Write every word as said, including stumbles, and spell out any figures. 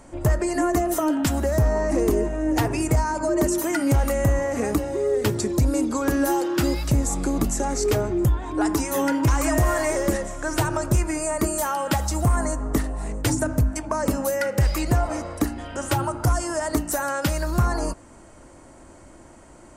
Baby, no they fall today. Every day I go they scream your name. But you give me good luck, good kiss, good touch, girl. Like you want, how you want it. Cause I'ma give you anyhow that you want it. It's a pity boy you way, baby, know it. Cause I'ma call you anytime in the morning.